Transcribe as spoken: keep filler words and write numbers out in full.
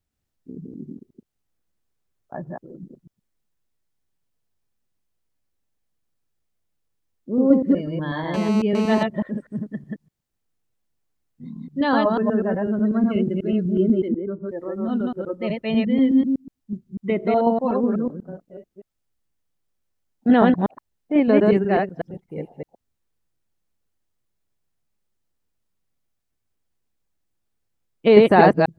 Mm, Pásame. Uy, qué madre, diez gatos. No, pues los gatos son más independientes. Los perros no, los perros dependen de todo por uno. No, no. Sí, los diez gatos. Sí, es cierto. Exacto.